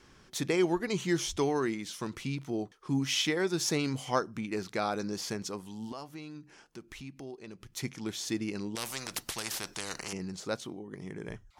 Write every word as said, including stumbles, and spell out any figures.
Today, we're going to hear stories from people who share the same heartbeat as God in the sense of loving the people in a particular city and loving the place that they're in. And so that's what we're going to hear today.